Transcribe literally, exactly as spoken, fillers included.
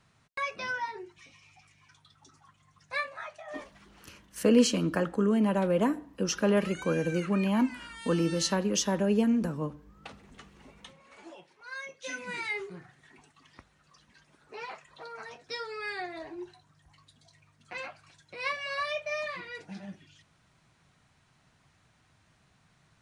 Felixen kalkuluen arabera, Euskal Herriko erdigunean Olibesario saroian dago.